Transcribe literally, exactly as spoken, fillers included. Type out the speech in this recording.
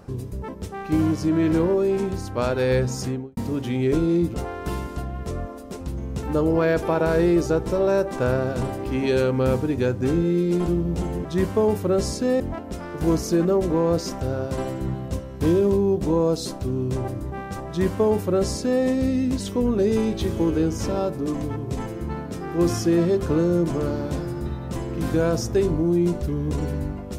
quinze milhões parece muito dinheiro. Não é para ex-atleta que ama brigadeiro de pão francês. Você não gosta, eu gosto de pão francês com leite condensado. Você reclama que gastem muito